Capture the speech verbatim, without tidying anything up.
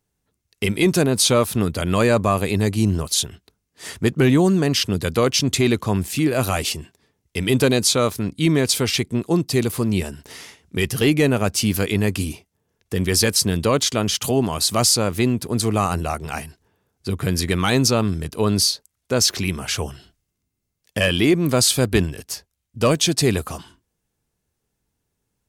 Im Internet surfen und erneuerbare Energien nutzen. Mit Millionen Menschen und der Deutschen Telekom viel erreichen. Im Internet surfen, E-Mails verschicken und telefonieren. Mit regenerativer Energie. Denn wir setzen in Deutschland Strom aus Wasser-, Wind- und Solaranlagen ein. So können Sie gemeinsam mit uns das Klima schonen. Erleben, was verbindet. Deutsche Telekom.